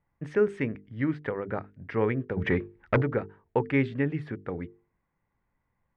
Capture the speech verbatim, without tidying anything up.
ꯄꯦꯟꯁꯤꯜꯁꯤꯡ use ꯇꯧꯔꯒ drawing ꯇꯧꯖꯩ ꯑꯗꯨꯒ ꯑꯣꯀꯦꯖꯅꯦꯜꯂꯤꯁꯨ ꯇꯧꯏ꯫